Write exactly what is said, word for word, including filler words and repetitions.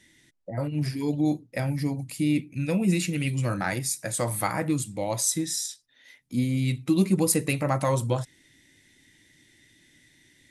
É um jogo, é um jogo que não existe inimigos normais, é só vários bosses e tudo que você tem pra matar os bosses